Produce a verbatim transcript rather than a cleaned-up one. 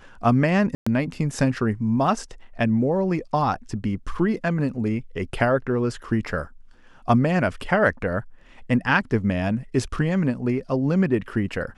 A man in the nineteenth century must and morally ought to be preeminently a characterless creature. A man of character, an active man, is preeminently a limited creature.